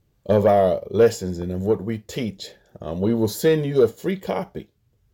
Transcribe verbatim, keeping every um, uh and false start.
of our lessons and of what we teach, um, we will send you a free copy